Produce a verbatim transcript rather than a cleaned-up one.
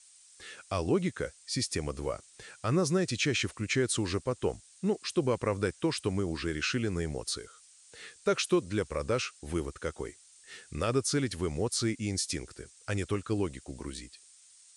А логика, система два, она, знаете, чаще включается уже потом, ну, чтобы оправдать то, что мы уже решили на эмоциях. Так что для продаж вывод какой? Надо целить в эмоции и инстинкты, а не только логику грузить.